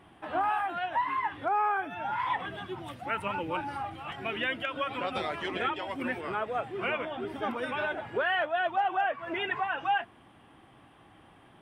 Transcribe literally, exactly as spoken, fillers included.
Where's on the one? Mabianja kwa kwa. Nataka kirudia kwa kwa. Wewe. Wewe wewe wewe. Nini bwana? Wewe.